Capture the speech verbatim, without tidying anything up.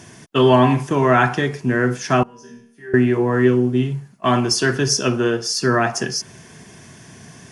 The long thoracic nerve travels inferiorly on the surface of the serratus.